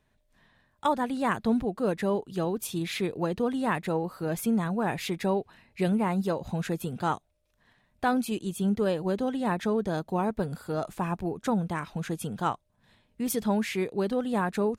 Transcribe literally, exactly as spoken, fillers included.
澳大利亚东部各州，尤其是维多利亚州和新南威尔士州，仍然有洪水警告。当局已经对维多利亚州的古尔本河发布重大洪水警告。与此同时，维多利亚州